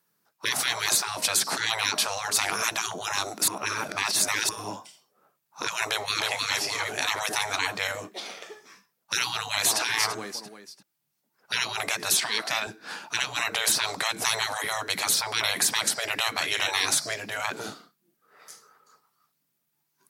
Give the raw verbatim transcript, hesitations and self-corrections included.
I find myself just crying out to the Lord, saying, I don't want to match this asshole. I want to be walking with you in everything that I do. I don't want to waste time. I don't want to get distracted. I don't want to do some good thing over here because somebody expects me to do it, but you didn't ask me to do it.